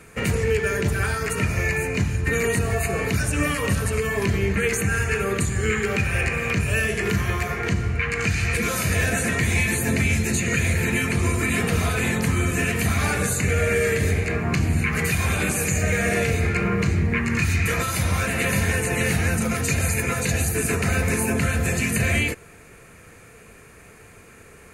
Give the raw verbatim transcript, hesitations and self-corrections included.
Is the breath, is the breath that you take.